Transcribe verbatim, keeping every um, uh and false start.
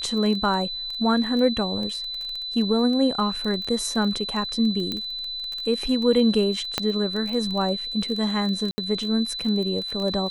to lay by one hundred dollars, he willingly offered this sum to Captain B if he would engage to deliver his wife into the hands of the Vigilance Committee of Philadelphia.